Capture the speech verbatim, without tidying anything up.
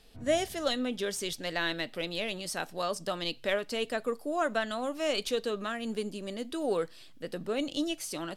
Dhe fillojmë me gjërësisht me lajmet. Premieri i New South Wales, Dominic Perrottet, ka kërkuar banorëve që të marrin vendimin e dur dhe të bëjnë injeksionet